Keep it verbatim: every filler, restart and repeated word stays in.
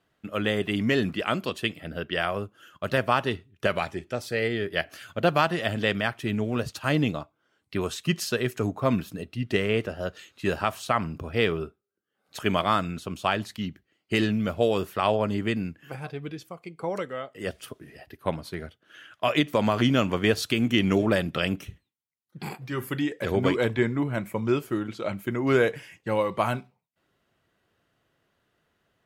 og lagde det imellem de andre ting, han havde bjerget. Og der var det, der var det, der sagde, ja, og der var det, at han lagde mærke til Enolas tegninger. Det var skitser efter hukommelsen af de dage, der havde, de havde haft sammen på havet. Trimaranen som sejlskib, Helen med håret flagrende i vinden. Hvad har det med det fucking kort at gøre? Jeg tror, ja, det kommer sikkert. Og et, hvor marineren var ved at skænke Enola en drink. Det er jo fordi, at, nu, at det er nu, han får medfølelse, og han finder ud af, jeg var jo bare en